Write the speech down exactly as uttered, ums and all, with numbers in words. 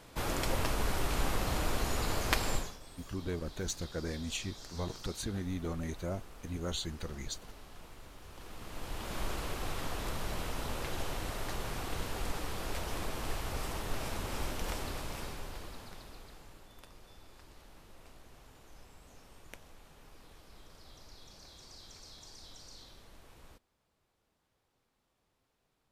Includeva test accademici, valutazioni di idoneità e diverse interviste.